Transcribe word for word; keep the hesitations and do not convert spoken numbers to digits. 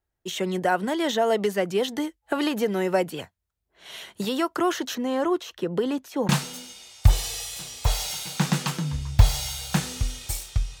еще недавно лежала без одежды в ледяной воде. Ее крошечные ручки были темные.